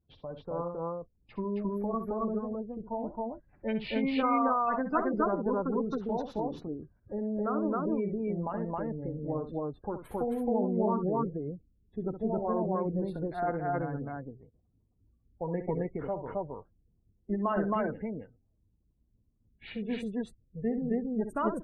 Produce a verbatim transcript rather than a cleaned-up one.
Just like, uh, two, four, four, they call it. And she, and she uh, I can tell you that I've looked at this closely. And none of these, in my opinion, was, was portfolio worthy to the point where I would make this ad in a magazine. Or make, or make it a cover. cover. In my, in my opinion. She just, she just didn't, didn't, it's not, it's